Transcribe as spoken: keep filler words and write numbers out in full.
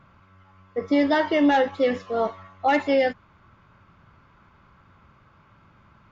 The two locomotives were originally